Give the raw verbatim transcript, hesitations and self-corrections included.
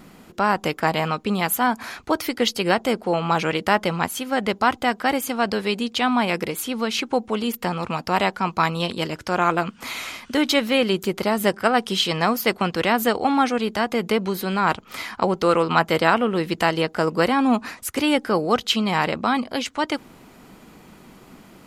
Dezbatere care, în opinia sa, pot fi câștigate cu o majoritate masivă de partea care se va dovedi cea mai agresivă și populistă în următoarea campanie electorală. Deutsche Welle titrează că la Chișinău se conturează o majoritate de buzunar. Autorul materialului, Vitalie Călgăreanu, scrie că oricine are bani își poate